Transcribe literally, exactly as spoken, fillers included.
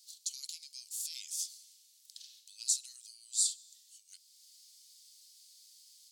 talking about faith. Blessed are those who have